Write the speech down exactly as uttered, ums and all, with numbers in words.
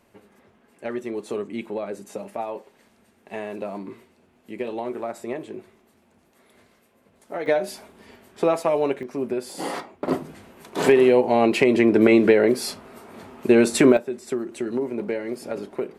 everything would sort of equalize itself out, and um, you get a longer lasting engine. Alright guys, so that's how I want to conclude this video on changing the main bearings. There's two methods to, to removing the bearings, as a quick